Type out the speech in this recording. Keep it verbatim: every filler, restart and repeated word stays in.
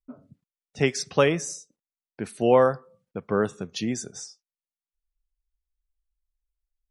takes place before the birth of Jesus.